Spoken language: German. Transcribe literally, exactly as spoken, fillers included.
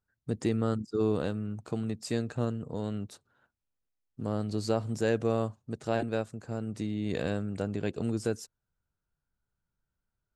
mit dem man so ähm, kommunizieren kann und man so Sachen selber mit reinwerfen kann, die ähm, dann direkt umgesetzt.